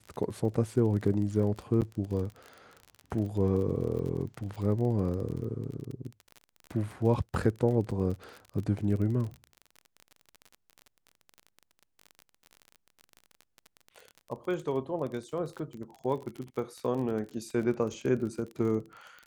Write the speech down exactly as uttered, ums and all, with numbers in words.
sont assez organisés entre eux pour, euh, pour, euh, pour vraiment euh, pouvoir prétendre à devenir humain. Après, je te retourne la question, est-ce que tu crois que toute personne euh, qui s'est détachée de cette, euh,